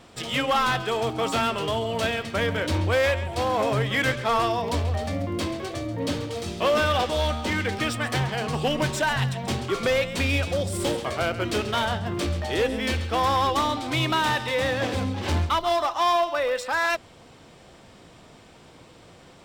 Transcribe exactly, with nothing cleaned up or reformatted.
You I adore, cause I'm lonely, baby, waiting for you to call. Well, I want you to kiss me and hold me tight. You make me oh so happy tonight. If you'd call on me, my dear, I wanna always have